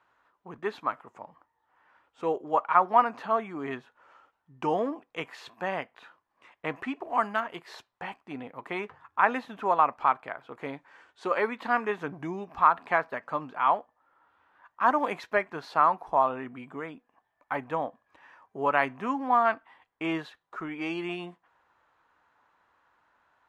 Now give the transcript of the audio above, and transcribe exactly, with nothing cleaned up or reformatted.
with this microphone. So what I want to tell you is, don't expect, and people are not expecting it, okay? I listen to a lot of podcasts, okay? So every time there's a new podcast that comes out, I don't expect the sound quality to be great. I don't. What I do want is creating